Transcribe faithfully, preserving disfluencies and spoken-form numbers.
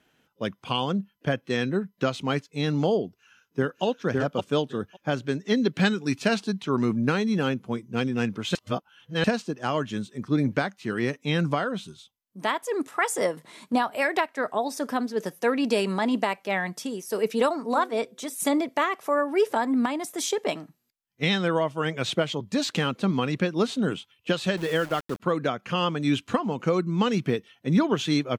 like pollen, pet dander, dust mites, and mold. Their Ultra HEPA filter has been independently tested to remove ninety-nine point nine nine percent of tested allergens, including bacteria and viruses. That's impressive. Now, Air Ductor also comes with a thirty-day money-back guarantee, so if you don't love it, just send it back for a refund minus the shipping. And they're offering a special discount to Money Pit listeners. Just head to air doctor pro dot com and use promo code MONEYPIT, and you'll receive a